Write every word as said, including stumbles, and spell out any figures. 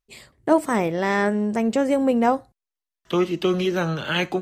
đâu phải là dành cho riêng mình đâu. Tôi thì tôi nghĩ rằng ai cũng